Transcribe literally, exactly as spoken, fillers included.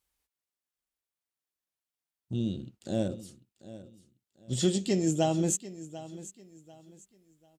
Hmm, evet. Bu çocukken izlenmesi